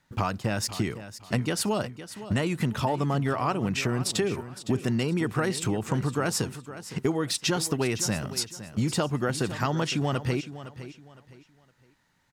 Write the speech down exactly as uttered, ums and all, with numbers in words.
Podcast Q. And guess what? Now you can call them on your auto insurance too with the Name Your Price tool from Progressive. It works just the way it sounds. You tell Progressive how much you want to pay.